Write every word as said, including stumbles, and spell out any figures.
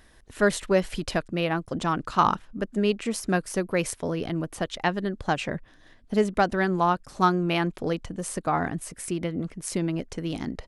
The first whiff he took made Uncle John cough, but the Major smoked so gracefully and with such evident pleasure that his brother-in-law clung manfully to the cigar and succeeded in consuming it to the end.